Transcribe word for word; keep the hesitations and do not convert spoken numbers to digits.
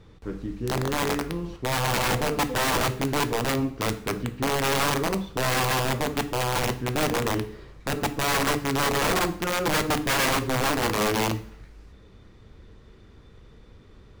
Petit Pierre au soir, petit Pierre plus volante, petit Pierre au soir, petit Pierre plus volante, petit Pierre plus volante, petit Pierre plus volante.